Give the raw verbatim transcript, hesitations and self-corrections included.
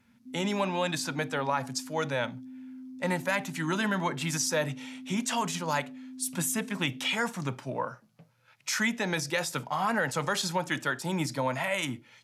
Anyone willing to submit their life, it's for them. And in fact, if you really remember what Jesus said, he told you to like specifically care for the poor, treat them as guests of honor. And so verses one through thirteen, he's going, hey,